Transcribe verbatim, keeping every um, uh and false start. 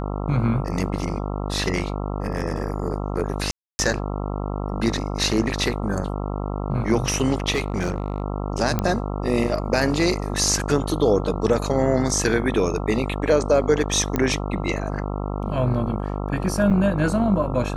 Hı hı. E, ne bileyim şey e, böyle fiziksel bir şeylik çekmiyorum. Hı hı. Yoksunluk çekmiyorum. Zaten Anladım. e, bence sıkıntı da orada. Bırakamamamın sebebi de orada. Benimki biraz daha böyle psikolojik gibi yani. Anladım. Peki sen ne ne zaman ba- başladın